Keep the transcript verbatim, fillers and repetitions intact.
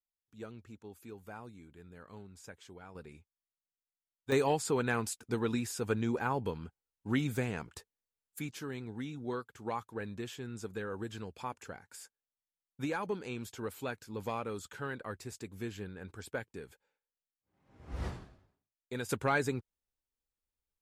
Young people feel valued in their own sexuality. They also announced the release of a new album, Revamped, featuring reworked rock renditions of their original pop tracks. The album aims to reflect Lovato's current artistic vision and perspective. In a surprising